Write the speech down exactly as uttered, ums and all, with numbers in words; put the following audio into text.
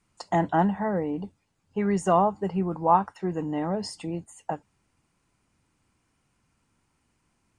and unhurried, he resolved that he would walk through the narrow streets of